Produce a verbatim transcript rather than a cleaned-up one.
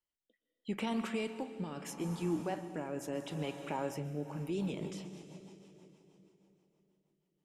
You can create bookmarks in your web browser to make browsing more convenient.